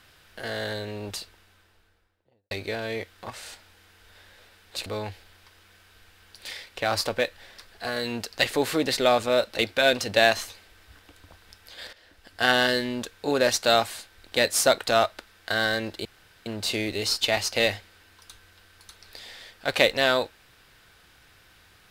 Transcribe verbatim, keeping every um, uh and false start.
And there you go, off. Okay, I'll stop it. And they fall through this lava, they burn to death, and all their stuff gets sucked up and into this chest here. Okay, now